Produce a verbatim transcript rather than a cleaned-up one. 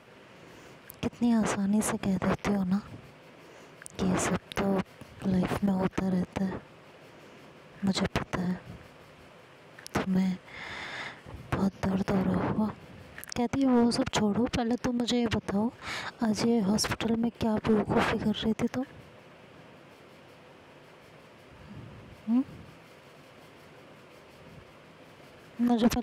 कितनी आसानी से कह देती हो ना कि ये सब तो लाइफ में होता रहता है। मुझे पता है तुम्हें बहुत दर्द हो रहा होगा। कहती है वो सब छोड़ो, पहले तुम मुझे ये बताओ आज ये हॉस्पिटल में क्या बेवकूफ़ी कर रही थी तुम? मुझे पता